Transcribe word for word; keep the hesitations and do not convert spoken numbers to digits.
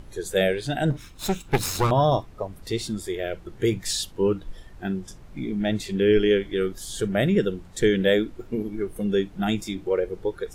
because there isn't, and such bizarre competitions they have. The big Spud, and you mentioned earlier, you know, so many of them turned out from the ninety whatever book